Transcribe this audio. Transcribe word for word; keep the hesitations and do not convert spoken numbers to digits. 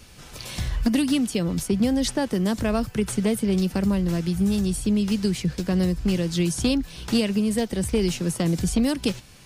К другим темам. Соединенные Штаты на правах председателя неформального объединения семи ведущих экономик мира джи семь и организатора следующего саммита «семерки»